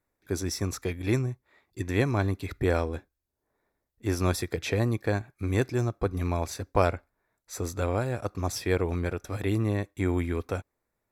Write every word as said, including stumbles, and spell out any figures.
казысинской глины и две маленьких пиалы. Из носика чайника медленно поднимался пар, создавая атмосферу умиротворения и уюта.